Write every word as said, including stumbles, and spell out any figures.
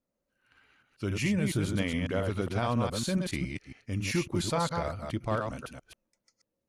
The genus is named after the town of Sinti in Chuquisaca Department.